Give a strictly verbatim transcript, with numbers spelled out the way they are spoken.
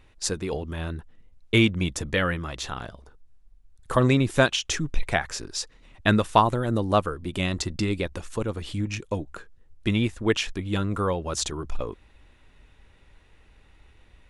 said the old man. "Aid me to bury my child." Carlini fetched two pickaxes, and the father and the lover began to dig at the foot of a huge oak, beneath which the young girl was to repose.